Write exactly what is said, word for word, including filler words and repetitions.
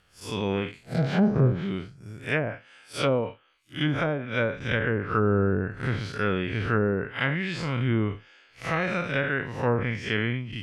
So, like, yeah. So, we've had that network for, early, for, I'm usually someone who tries out network before Thanksgiving